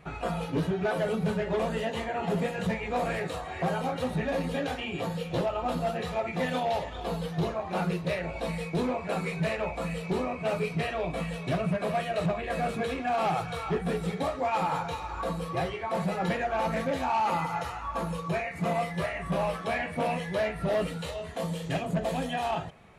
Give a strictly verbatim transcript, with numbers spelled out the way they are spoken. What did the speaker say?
Luz blanca, luces de colores, ya llegaron sus fieles seguidores. Para Marcos y Lady Melanie, toda la banda del clavijero. Puro clavijero, puro clavijero, puro clavijero. Ya nos acompaña la familia Casperina desde Chihuahua. Ya llegamos a la feria de la Gemela. Huesos, huesos, huesos, huesos. Ya nos acompaña